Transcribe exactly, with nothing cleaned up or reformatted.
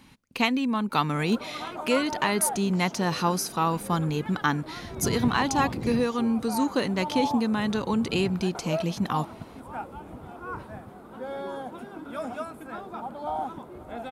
Candy Montgomery gilt als die nette Hausfrau von nebenan. Zu ihrem Alltag gehören Besuche in der Kirchengemeinde und eben die täglichen Aufgaben.